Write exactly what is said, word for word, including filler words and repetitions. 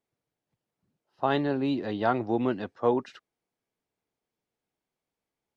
Finally a young woman approached